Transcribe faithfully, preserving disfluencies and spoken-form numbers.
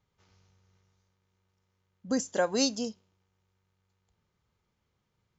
быстро выйди